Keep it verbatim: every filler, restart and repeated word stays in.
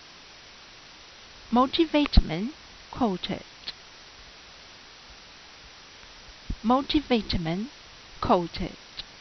Multivitamin quoted. Multivitamin quoted.